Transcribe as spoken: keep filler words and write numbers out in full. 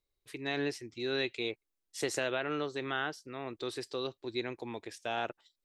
final en el sentido de que se salvaron los demás, ¿no? Entonces todos pudieron como que estar